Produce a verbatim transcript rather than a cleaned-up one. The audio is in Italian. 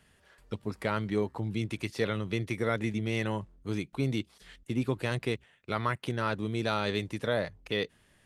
dopo il cambio, convinti che c'erano venti gradi di meno, così. Quindi ti dico che anche la macchina duemilaventitré, che